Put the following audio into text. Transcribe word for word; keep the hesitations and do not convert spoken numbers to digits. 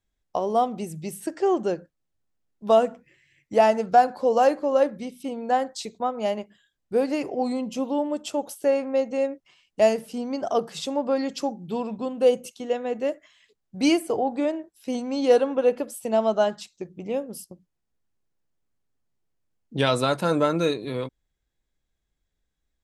Allah'ım biz bir sıkıldık. Bak yani ben kolay kolay bir filmden çıkmam. Yani böyle oyunculuğumu çok sevmedim. Yani filmin akışımı böyle çok durgun da etkilemedi. Biz o gün filmi yarım bırakıp sinemadan çıktık biliyor musun? Ya zaten ben de